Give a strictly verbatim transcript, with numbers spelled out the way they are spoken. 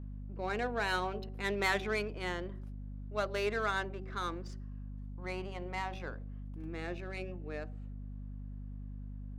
going around and measuring in what later on becomes radian measure, measuring with